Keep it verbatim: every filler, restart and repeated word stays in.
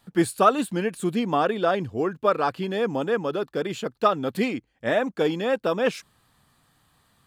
પિસ્તાલીસ મિનિટ સુધી મારી લાઈન હોલ્ડ પર રાખીને મને મદદ કરી શકતા નથી એમ કહીને તમે શ